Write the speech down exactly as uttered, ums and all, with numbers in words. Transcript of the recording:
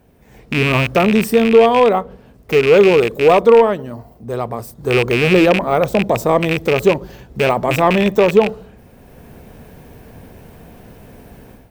Y nos están diciendo ahora que luego de cuatro años de, la, de lo que ellos le llaman, ahora son pasada administración, de la pasada administración,